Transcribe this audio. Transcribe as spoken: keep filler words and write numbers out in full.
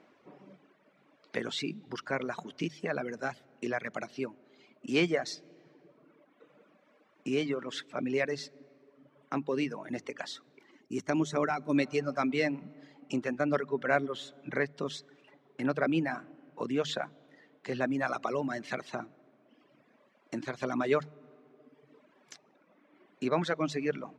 pero sí buscar la justicia, la verdad y la reparación. Y ellas y ellos, los familiares, han podido en este caso. Y estamos ahora acometiendo también, intentando recuperar los restos en otra mina odiosa, que es la mina La Paloma en Zarza, en Zarza la Mayor. Y vamos a conseguirlo.